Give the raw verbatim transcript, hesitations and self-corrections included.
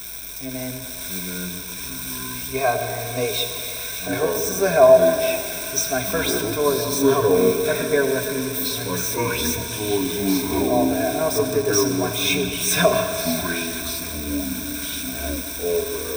And then, and then you have your animation. I hope this is a help. This is my first tutorial, so I hope you have to bear with me with mistakes and all that. I also did this in one shoot, so.